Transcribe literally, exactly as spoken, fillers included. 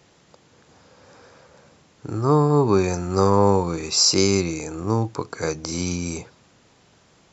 новые новые серии ну погоди